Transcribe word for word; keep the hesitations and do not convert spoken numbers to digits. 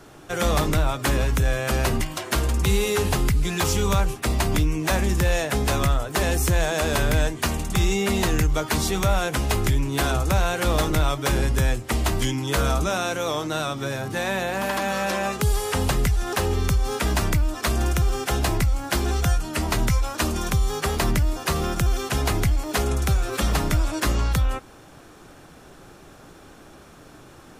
Ona beden bir gülüşü var, binlerde deva desen. Bir bakışı var, dünyalar ona bedel, dünyalar ona bedel.